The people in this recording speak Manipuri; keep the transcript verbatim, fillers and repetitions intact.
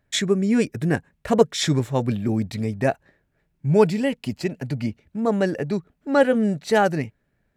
ꯁꯨꯕ ꯃꯤꯑꯣꯏ ꯑꯗꯨꯅ ꯊꯕꯛ ꯁꯨꯕ ꯐꯥꯎꯕ ꯂꯣꯏꯗ꯭ꯔꯤꯉꯩꯗ ꯃꯣꯗ꯭ꯌꯨꯂꯔ ꯀꯤꯆꯟ ꯑꯗꯨꯒꯤ ꯃꯃꯜ ꯑꯗꯨ ꯃꯔꯝ ꯆꯥꯗꯅ